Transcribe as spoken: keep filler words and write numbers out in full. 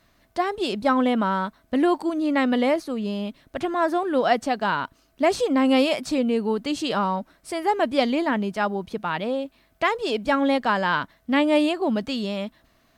တိုင်းပြည်အပြောင်းလဲမှာဘယ်လိုကူညီနိုင်မလဲဆိုရင်ပထမဆုံးလိုအပ်ချက်ကလက်ရှိနိုင်ငံရဲ့အခြေအနေကိုသိရှိအောင်စဉ်ဆက်မပြတ်လေ့လာနေကြဖို့ဖြစ်ပါတယ်။တိုင်းပြည်အပြောင်းလဲကာလနိုင်ငံရေးကိုမသိရင်